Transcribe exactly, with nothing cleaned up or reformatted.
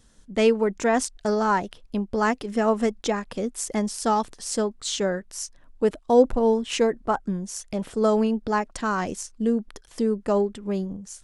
They were dressed alike in black velvet jackets and soft silk shirts, with opal shirt buttons and flowing black ties looped through gold rings.